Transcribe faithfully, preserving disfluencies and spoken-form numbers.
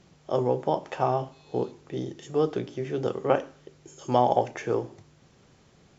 a robot car would be able to give you the right amount of thrill